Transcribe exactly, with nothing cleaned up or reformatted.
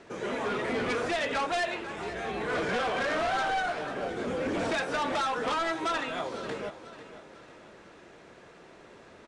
Said, y'all ready? Let's go. You said something about burn money.